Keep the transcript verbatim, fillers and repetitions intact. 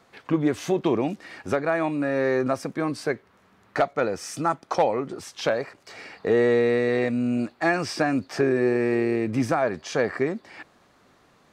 W klubie Futurum zagrają e, następujące kapele: Snap Cold z Czech, e, Ancient Desire Czechy,